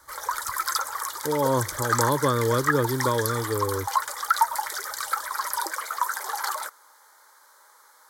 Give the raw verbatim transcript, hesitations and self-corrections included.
哇，好麻烦啊！我还不小心把我那个